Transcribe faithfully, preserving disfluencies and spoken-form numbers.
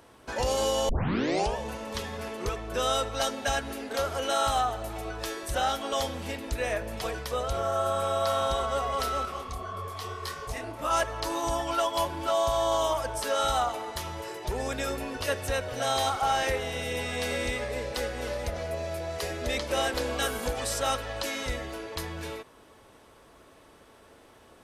Ô rực tơ lăng đan rỡ la sang long hin rèm vội vơ tin phát buông long om no cha unum cha chet la ai mi kan nan hu sak